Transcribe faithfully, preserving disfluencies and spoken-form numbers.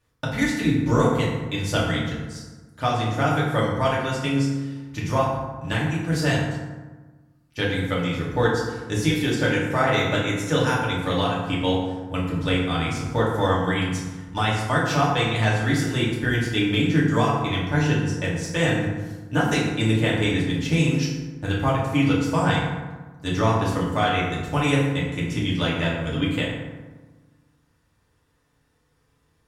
appears to be broken in some regions, causing traffic from product listings to drop ninety percent. Judging from these reports, this seems to have started Friday, but it's still happening for a lot of people. One complaint on a support forum reads, "My smart shopping has recently experienced a major drop in impressions and spend. Nothing in the campaign has been changed, and the product feed looks fine." The drop is from Friday the twentieth and continued like that over the weekend.